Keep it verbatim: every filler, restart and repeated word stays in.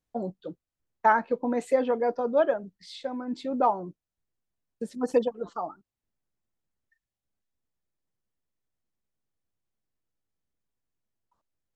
ponto, tá? Que eu comecei a jogar, eu tô adorando, que se chama Until Dawn. Não sei se você já ouviu falar.